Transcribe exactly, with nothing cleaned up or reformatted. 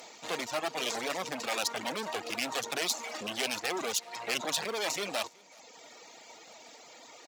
autorizada por el Gobierno central hasta el momento, quinientos tres millones de euros. El consejero de Hacienda,